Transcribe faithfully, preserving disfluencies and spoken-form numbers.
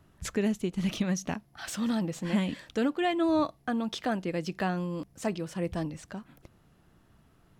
作らせていただきました。あ、そうなんですね、はい、どのくらいの、あの期間というか時間作業されたんですか？